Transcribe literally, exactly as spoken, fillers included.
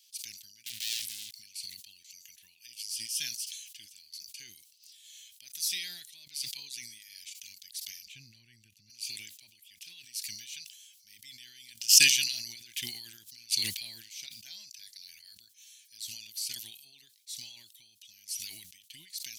It's been permitted by the Minnesota Pollution Control Agency since two thousand two. But the Sierra Club is opposing the ash dump expansion, noting that the Minnesota Public Utilities Commission may be nearing a decision on whether to order Minnesota Power to shut down Taconite Harbor as one of several older, smaller coal plants that would be too expensive